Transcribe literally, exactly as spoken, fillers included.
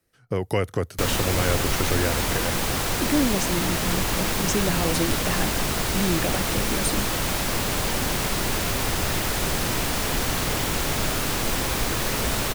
Koetko, että tässä mun ajatuksessa on järkeä? Kyllä se on järkeä. Ja sillä halusin tähän linkata kehiösen.